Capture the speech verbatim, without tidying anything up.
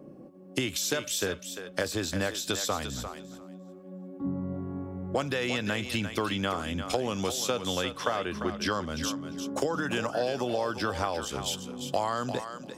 He accepts it as his next assignment. One day in nineteen thirty-nine, Poland was suddenly crowded with Germans, quartered in all the larger houses, armed